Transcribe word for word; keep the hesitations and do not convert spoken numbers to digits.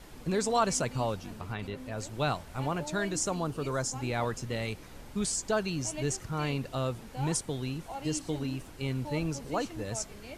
And there's a lot of psychology behind it as well. I want to turn to someone for the rest of the hour today who studies this kind of misbelief, disbelief in things like this,